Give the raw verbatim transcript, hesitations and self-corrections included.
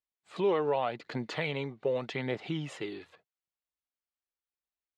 Fluoride containing bonding adhesive.